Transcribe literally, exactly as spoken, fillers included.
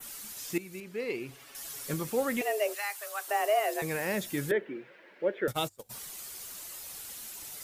C V B. And before we get into exactly what that is, I'm going to ask you, Vicki, what's your hustle?